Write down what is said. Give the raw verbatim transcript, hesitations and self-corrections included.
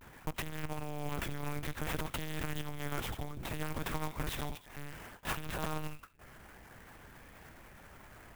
비밀번호 같은 경우는 그 해독기를 이용해가지고 대열고 들어간 거죠. 항상